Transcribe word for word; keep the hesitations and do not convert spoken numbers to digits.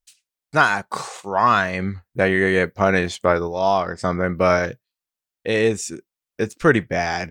not a crime that you're gonna get punished by the law or something, but it's it's pretty bad.